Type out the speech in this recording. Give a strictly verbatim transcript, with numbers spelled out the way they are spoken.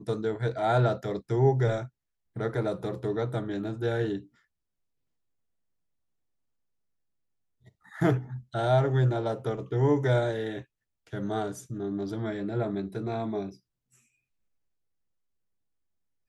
Donde, obje- ah, la tortuga. Creo que la tortuga también es de ahí. Darwin, a la tortuga. Eh, ¿qué más? No, no se me viene a la mente nada más.